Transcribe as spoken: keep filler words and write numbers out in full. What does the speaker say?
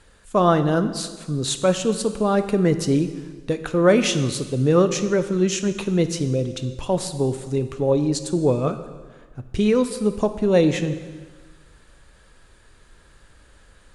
Finance from the Special Supply Committee, declarations that the Military Revolutionary Committee made it impossible for the employees to work, appeals to the population